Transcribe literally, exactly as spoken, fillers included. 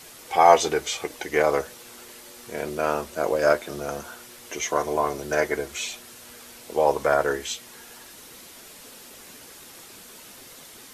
positives hooked together, and uh, that way I can uh, just run along the negatives of all the batteries.